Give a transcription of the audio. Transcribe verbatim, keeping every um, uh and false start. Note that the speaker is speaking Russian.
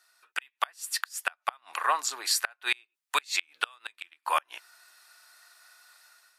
припасть к стопам бронзовой статуи Посейдона Геликони.